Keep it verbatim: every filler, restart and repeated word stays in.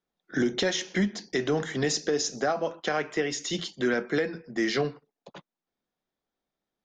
Le cache-put est donc une espèce d'arbre caractéristique de la plaine des Joncs.